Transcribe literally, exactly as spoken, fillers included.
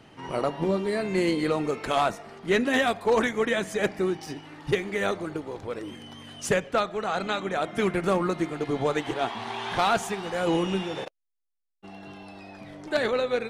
படப்புவங்கயா நீங்களும் உங்க காசு என்னையா கோடி கோடியா சேர்த்து வச்சு எங்கயா கொண்டு போக போறீங்க? செத்தா கூட அருணாக்குடி அத்து விட்டுட்டு தான் உள்ளத்துக்கு கொண்டு போய் போதைக்கிறான். காசு கிடையாது, ஒண்ணும் கிடையாது. இவ்வளவு பேர்